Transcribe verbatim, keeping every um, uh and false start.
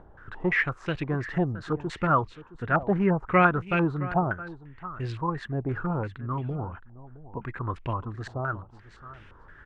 But Hysh hath set against him such a spell, that after he hath cried a thousand times, his voice may be heard no more, but becometh part of the silence.